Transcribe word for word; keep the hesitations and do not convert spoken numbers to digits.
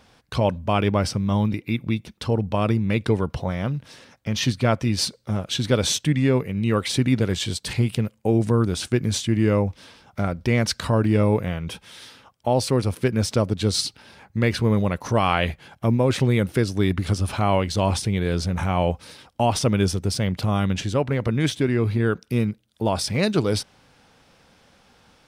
called Body by Simone, the eight-week total body makeover plan. And she's got these, uh, she's got a studio in New York City that has just taken over, this fitness studio, uh, dance, cardio, and all sorts of fitness stuff that just makes women want to cry emotionally and physically because of how exhausting it is and how awesome it is at the same time. And she's opening up a new studio here in Los Angeles.